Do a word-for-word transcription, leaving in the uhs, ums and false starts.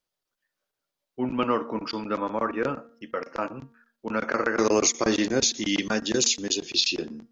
Un menor consum de memòria i, per tant, una càrrega de les pàgines i imatges més eficient.